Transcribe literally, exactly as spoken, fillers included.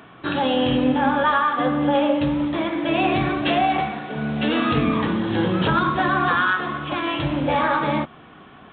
Clean a lot of places and been there. Pumped a lot of cane down and